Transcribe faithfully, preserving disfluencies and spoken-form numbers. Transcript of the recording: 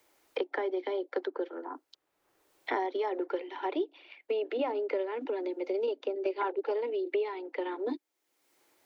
එකයි දෙකයි එකතු කරලා R අඩු කරලා හරි V B අයින් කරගන්න පුළුවන්. දැන් මෙතනදී එකෙන් දෙක අඩු කරලා V B අයින් කරාම